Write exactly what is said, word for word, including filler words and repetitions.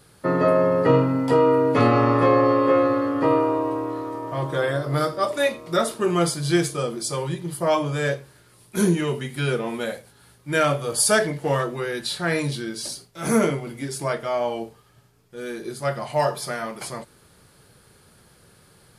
Okay, and I, I think that's pretty much the gist of it. So you can follow that, you'll be good on that. Now the second part where it changes, when it gets like all, uh, it's like a harp sound or something.